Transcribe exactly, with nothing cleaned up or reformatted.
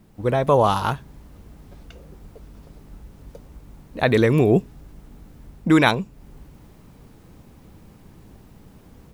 กูก็ได้ปะวะอ่ะเดี๋ยวเลี้ยงหมูดูหนัง